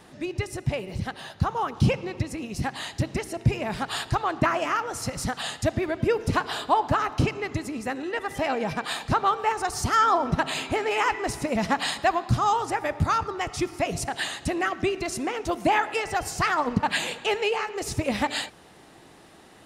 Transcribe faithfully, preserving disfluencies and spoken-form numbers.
be dissipated. Come on, kidney disease to disappear. Come on, dialysis to be rebuked. Oh God, kidney disease and liver failure. Come on, there's a sound in the atmosphere that will cause every problem that you face to now be dismantled. There is a sound in the atmosphere.